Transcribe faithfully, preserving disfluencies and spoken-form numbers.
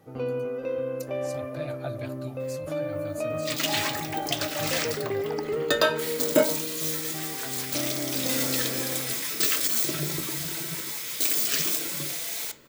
Son père Alberto et son frère Vincenzo.